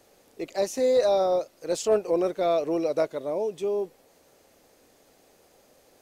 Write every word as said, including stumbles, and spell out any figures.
एक ऐसे restaurant owner का रोल अदा कर रहा हूँ जो